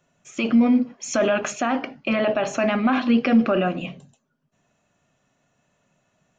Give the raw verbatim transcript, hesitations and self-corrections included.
Zygmunt Solorz-Czak era la persona más rica en Polonia.